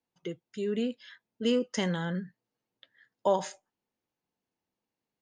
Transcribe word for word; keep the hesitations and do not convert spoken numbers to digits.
Deputy Lieutenant of